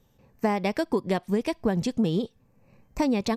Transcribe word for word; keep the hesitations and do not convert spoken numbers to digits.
và đã có cuộc gặp với các quan chức Mỹ. Theo Nhà Trắng